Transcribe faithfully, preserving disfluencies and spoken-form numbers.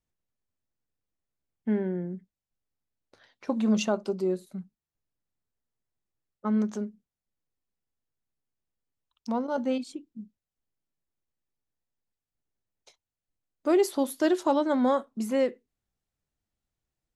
Hmm. Çok yumuşaktı diyorsun. Anladım. Vallahi değişik. Böyle sosları falan ama bize